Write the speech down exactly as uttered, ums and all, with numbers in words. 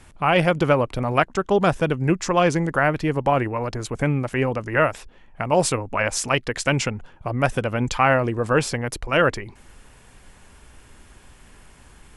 I have developed an electrical method of neutralizing the gravity of a body while it is within the field of the Earth, and also, by a slight extension, a method of entirely reversing its polarity.